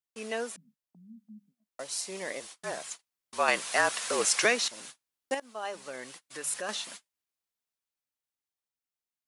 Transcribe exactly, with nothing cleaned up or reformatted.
He knows are sooner impressed by an apt illustration than by learned discussion.